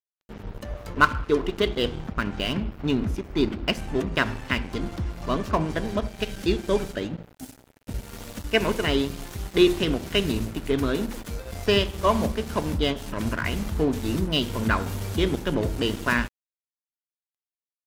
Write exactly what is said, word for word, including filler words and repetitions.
Mặc dù thiết kế đẹp, hoành tráng nhưng Citroen S bốn trăm hai mươi chín vẫn không đánh mất các yếu tố thực tiễn. Cái mẫu xe này đi theo một khái niệm thiết kế mới. Xe có một cái không gian rộng rãi phô diễn ngay phần đầu với một cái bộ đèn pha